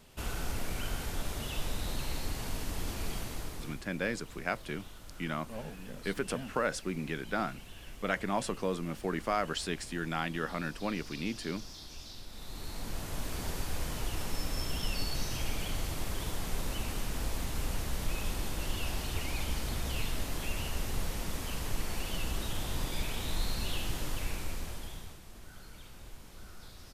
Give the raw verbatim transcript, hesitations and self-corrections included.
In ten days if we have to, you know. Oh, yes, if it's a press, we can get it done. But I can also close them in forty-five or sixty or ninety or one hundred twenty if we need to.